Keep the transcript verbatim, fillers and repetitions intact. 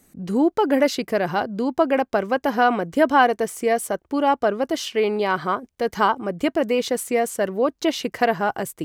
धूपगढशिखरः धूपगढपर्वतः मध्यभारतस्य सत्पुरा पर्वतश्रेण्याः तथा मध्यप्रदेशस्य सर्वोच्चशिखरः अस्ति।